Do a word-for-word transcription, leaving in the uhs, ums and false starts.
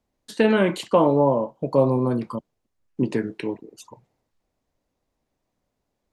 してない期間は他の何か見てるってことですか？